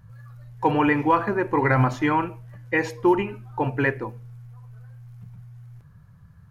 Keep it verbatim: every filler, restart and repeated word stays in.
Como lenguaje de programación, es Turing completo.